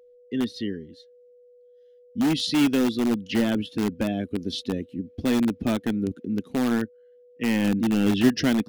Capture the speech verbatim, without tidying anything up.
in a series. You see those little jabs to the back with the stick. You're playing the puck in the in the corner, and you know as you're trying to